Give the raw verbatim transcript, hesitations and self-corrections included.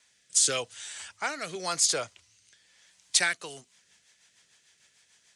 So I don't know who wants to tackle